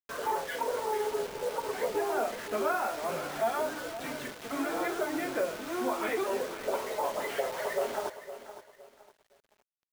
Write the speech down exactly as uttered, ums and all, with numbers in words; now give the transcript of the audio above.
Ça va, hein? Tu, tu, tu peux me le dire cinq minutes? Ouais, allez.